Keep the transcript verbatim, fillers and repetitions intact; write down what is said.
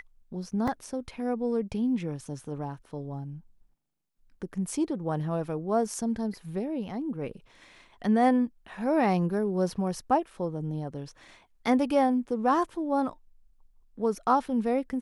was not so terrible or dangerous as the wrathful one. The conceited one, however, was sometimes very angry, and then her anger was more spiteful than the others, and again the wrathful one was often very